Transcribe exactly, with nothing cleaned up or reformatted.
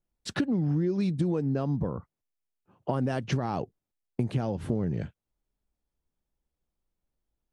couldn't really do a number on that drought in California.